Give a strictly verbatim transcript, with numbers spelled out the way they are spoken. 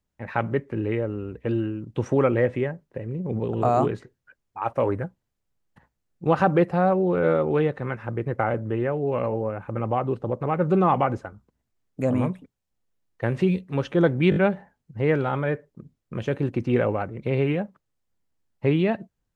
يعني حبيت اللي هي ال- الطفولة اللي هي فيها، فاهمني، اه. والعفوي ده. وحبيتها و- وهي كمان حبيتني، اتعقدت بيا و- وحبينا بعض وارتبطنا بعض، فضلنا مع بعض سنة. جميل. تمام. كان في مشكلة كبيرة هي اللي عملت مشاكل كتير أوي بعدين. ايه هي؟ هي